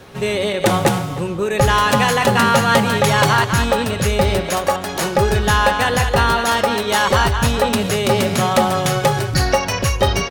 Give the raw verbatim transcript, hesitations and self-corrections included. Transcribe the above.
देव घुंघुर लागल कांवरिया कीन देव घुंघुर लागल कांवरिया कीन देव।